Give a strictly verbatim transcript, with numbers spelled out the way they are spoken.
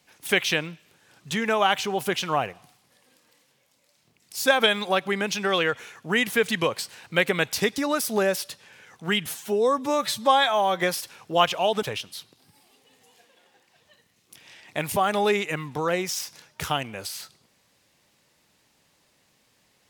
fiction do no actual fiction writing. Seven, like we mentioned earlier, read fifty books. Make a meticulous list, read four books by August, watch all the Temptations. And finally, embrace kindness.